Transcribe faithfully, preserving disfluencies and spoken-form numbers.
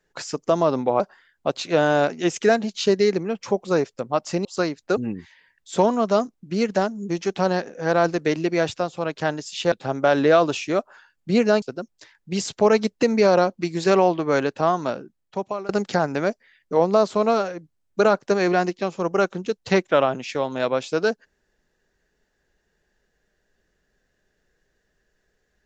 kısıtlamadım bu. Aç, e, eskiden hiç şey değildim biliyor musun? Çok zayıftım. Hatta senin zayıftım. Hmm. Sonradan birden vücut hani herhalde belli bir yaştan sonra kendisi şey tembelliğe alışıyor. Birden istedim. Bir spora gittim bir ara. Bir güzel oldu böyle, tamam mı? Toparladım kendimi. E ondan sonra bıraktım. Evlendikten sonra bırakınca tekrar aynı şey olmaya başladı.